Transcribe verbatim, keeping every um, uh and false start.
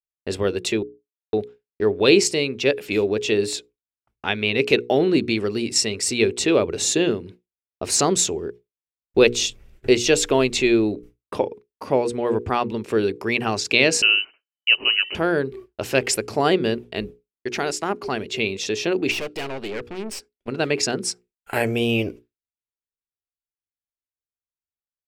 is where the two, you're wasting jet fuel, which is, I mean, it could only be releasing C O two, I would assume, of some sort, which is just going to co- cause more of a problem for the greenhouse gases. In turn, affects the climate, and you're trying to stop climate change. So shouldn't we shut down all the airplanes? Wouldn't that make sense? I mean,